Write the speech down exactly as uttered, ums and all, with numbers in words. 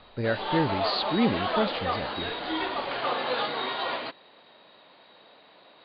They are clearly screaming questions at you.